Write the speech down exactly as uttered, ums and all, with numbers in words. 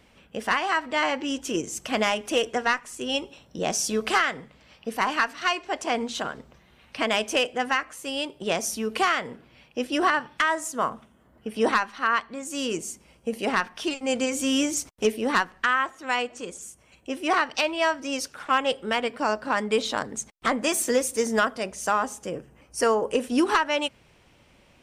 If I have diabetes, can I take the vaccine? Yes, you can. If I have hypertension, can I take the vaccine? Yes, you can. If you have asthma, if you have heart disease, if you have kidney disease, if you have arthritis, if you have any of these chronic medical conditions, and this list is not exhaustive. So if you have any